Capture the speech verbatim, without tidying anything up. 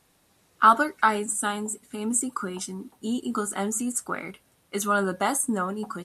Albert Einstein's famous equation, E equals mc squared, is one of the best known equations.